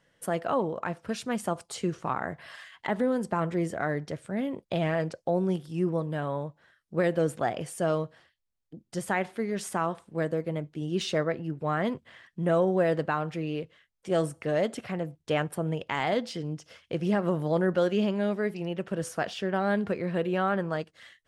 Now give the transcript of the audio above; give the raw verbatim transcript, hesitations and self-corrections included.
It's like, oh, I've pushed myself too far. Everyone's boundaries are different, and only you will know where those lay. So decide for yourself where they're going to be, share what you want, know where the boundary feels good to kind of dance on the edge. And if you have a vulnerability hangover, if you need to put a sweatshirt on, put your hoodie on and like